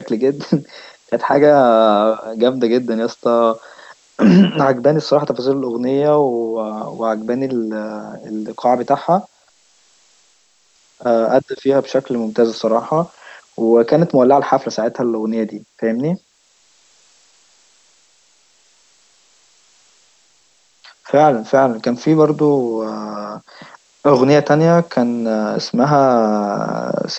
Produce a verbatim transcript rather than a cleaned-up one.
جدا. كانت حاجة جامدة جدا يا اسطى. عجباني الصراحة تفاصيل الأغنية و... وعجباني ال... الإيقاع بتاعها. آه، أدى فيها بشكل ممتاز الصراحة، وكانت مولعة الحفلة ساعتها الأغنية دي، فاهمني؟ فعلا فعلا كان في برضو آه، أغنية تانية كان آه، اسمها